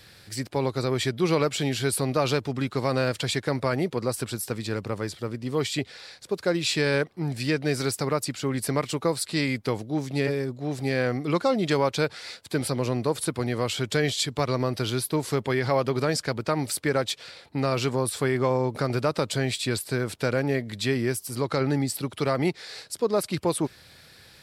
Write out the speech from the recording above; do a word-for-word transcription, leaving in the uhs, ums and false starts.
Exit poll okazały się dużo lepsze niż sondaże publikowane w czasie kampanii. Podlascy przedstawiciele Prawa i Sprawiedliwości spotkali się w jednej z restauracji przy ulicy Marczukowskiej. To w głównie, głównie lokalni działacze, w tym samorządowcy, ponieważ część parlamentarzystów pojechała do Gdańska, by tam wspierać na żywo swojego kandydata. Część jest w terenie, gdzie jest z lokalnymi strukturami. Z podlaskich posłów